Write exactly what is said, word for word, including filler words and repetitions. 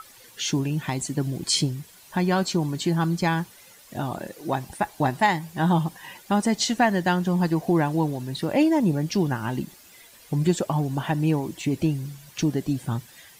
属灵孩子的母亲，她邀请我们去他们家呃晚饭晚饭，然后然后在吃饭的当中，她就忽然问我们说，诶，那你们住哪里？我们就说哦，我们还没有决定住的地方。